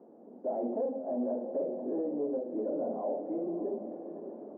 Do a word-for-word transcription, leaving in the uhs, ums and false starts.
Weiter ein Aspekt, in dem wir dann auch tätig sind,